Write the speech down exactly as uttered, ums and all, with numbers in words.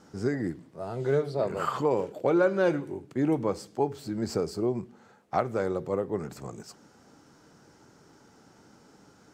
ესე იგი, ანგრევს ალბათ. ხო, ყველანაირ პირობას პოპს იმისას, რომ არ დაელაპარაკონ ერთმანეთს.